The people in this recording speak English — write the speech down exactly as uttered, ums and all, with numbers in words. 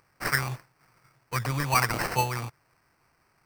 free, or do we want to be fully